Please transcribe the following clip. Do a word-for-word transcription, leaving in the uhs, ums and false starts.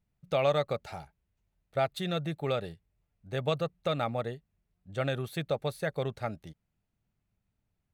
ତଳର କଥା, ପ୍ରାଚୀ ନଦୀ କୂଳରେ, ଦେବଦତ୍ତ ନାମରେ, ଜଣେ ଋଷି ତପସ୍ୟା କରୁଥାନ୍ତି ।